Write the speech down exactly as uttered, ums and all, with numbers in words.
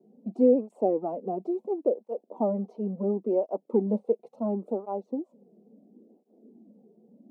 doing so right now. Do you think that, that quarantine will be a, a prolific time for writers?